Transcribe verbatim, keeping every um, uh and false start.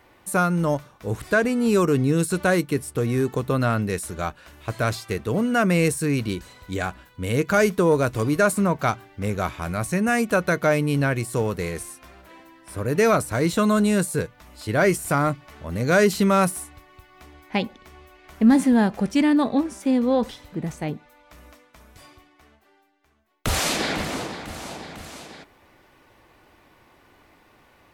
さんのお二人によるニュース対決ということなんですが、果たしてどんな名推理や名回答が飛び出すのか、目が離せない戦いになりそうです。それでは最初のニュース、白石さんお願いします。はい、まずはこちらの音声をお聞きください。